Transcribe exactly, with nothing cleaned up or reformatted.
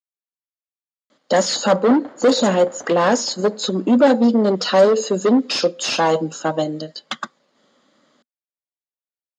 Das Verbund-Sicherheitsglas wird zum überwiegenden Teil für Windschutzscheiben verwendet.